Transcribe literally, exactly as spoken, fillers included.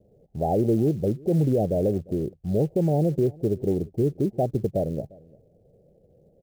வாயிலேயே வைக்க முடியாத அளவுக்கு மோசமான டேஸ்ட் இருக்கிற ஒரு கேக்கை சாப்பிட்டு பாருங்க.